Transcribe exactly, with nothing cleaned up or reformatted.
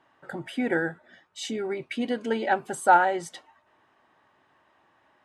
computer, she repeatedly emphasized